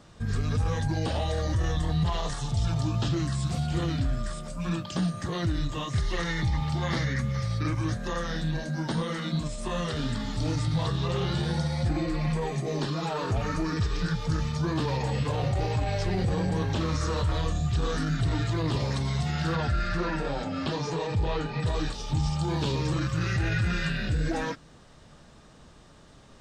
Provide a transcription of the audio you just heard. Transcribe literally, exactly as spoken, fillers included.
Handle all animosity with Jesse J's. Split two K's, I stand the plane. Everything gon' remain the same. What's my name? Rule number one, always keep it real. Number two, never just a untamed gorilla. Count killer, cause I like nights for thriller. Take it from me, who I